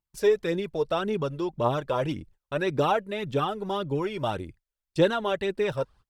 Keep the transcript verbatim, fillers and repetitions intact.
તેની પોતાની બંદૂક બહાર કાઢી અને ગાર્ડને જાંઘમાં ગોળી મારી, જેના માટે તે હ